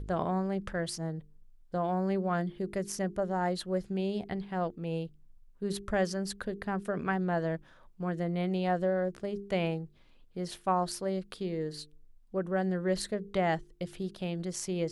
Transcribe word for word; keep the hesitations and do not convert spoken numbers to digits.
the only person, the only one who could sympathize with me and help me, whose presence could comfort my mother more than any other earthly thing, is falsely accused, would run the risk of death if he came to see his